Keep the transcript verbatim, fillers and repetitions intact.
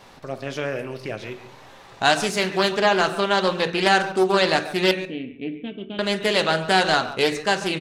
Proceso de denuncia, sí. Así se encuentra la zona donde Pilar tuvo el accidente. Está totalmente levantada, es casi